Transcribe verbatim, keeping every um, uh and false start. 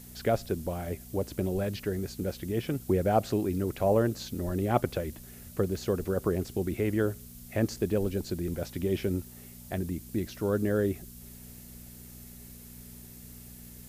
disgusted by what's been alleged during this investigation. We have absolutely no tolerance nor any appetite for this sort of reprehensible behavior, hence the diligence of the investigation and the, the extraordinary